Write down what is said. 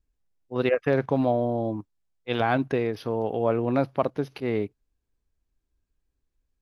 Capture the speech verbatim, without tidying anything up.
Podría ser como el antes o, o algunas partes que,